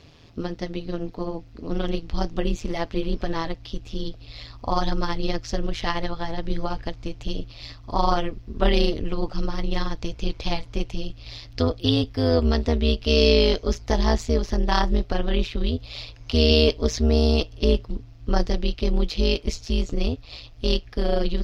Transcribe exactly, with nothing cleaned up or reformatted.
मतलब कि उनको उन्होंने एक बहुत बड़ी सी लाइब्रेरी बना रखी थी और हमारे यहाँ अक्सर मुशायरे वगैरह भी हुआ करते थे और बड़े लोग हमारे यहाँ आते थे, ठहरते थे। तो एक मतलब ये कि उस तरह से उस अंदाज में परवरिश हुई कि उसमें एक मतलब कि मुझे इस चीज़ ने एक यूँ